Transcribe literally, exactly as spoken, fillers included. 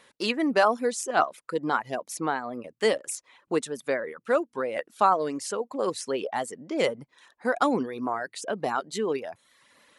Even Belle herself could not help smiling at this, which was very appropriate, following so closely as it did her own remarks about Julia.